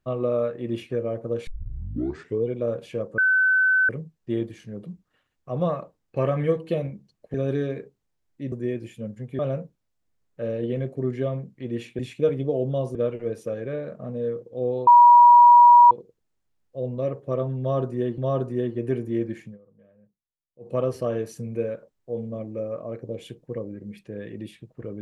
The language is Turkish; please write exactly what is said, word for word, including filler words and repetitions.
Onlarla ilişkiler, arkadaşlarıyla şey yaparım diye düşünüyordum. Ama param yokken kuruları iyi diye düşünüyorum. Çünkü ben e, yeni kuracağım ilişki, ilişkiler gibi olmazlar vesaire. Hani o onlar param var diye var diye gelir diye düşünüyorum yani. O para sayesinde onlarla arkadaşlık kurabilirim, işte ilişki kurabilirim.